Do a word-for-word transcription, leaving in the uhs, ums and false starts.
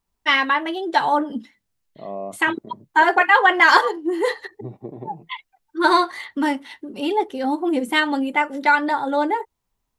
Mà bán bánh tráng trộn. Ờ. Xong tới quán đó quán nợ. Ờ, mà ý là kiểu không hiểu sao mà người ta cũng cho ăn nợ luôn á.